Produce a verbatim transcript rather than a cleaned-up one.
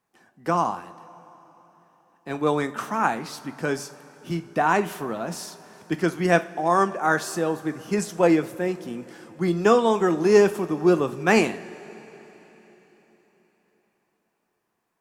God. And well, in Christ, because he died for us, because we have armed ourselves with his way of thinking, we no longer live for the will of man.